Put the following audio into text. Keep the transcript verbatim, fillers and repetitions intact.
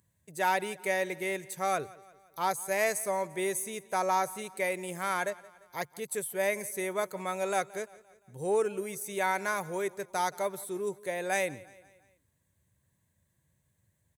जारी कयल गेल छल आ सय सँ बेसी तलाशी कयनिहार आ किछु स्वयंसेवक मङ्गलक भोर लुइसियाना होइत ताकब सुरुह कयलनि।